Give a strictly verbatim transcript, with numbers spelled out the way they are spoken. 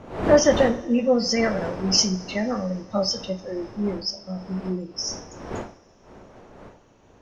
Resident Evil Zero received generally positive reviews about the release.